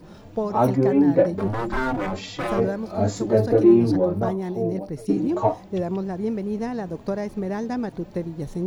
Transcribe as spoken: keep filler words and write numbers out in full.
por el canal de YouTube. Saludamos con mucho gusto a quienes nos acompañan en el presidio. Le damos la bienvenida a la doctora Esmeralda Matute Villaseñor,